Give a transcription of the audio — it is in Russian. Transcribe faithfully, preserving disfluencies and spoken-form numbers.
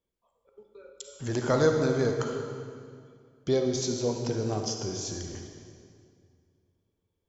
Великолепный век. Первый сезон, тринадцатая серия.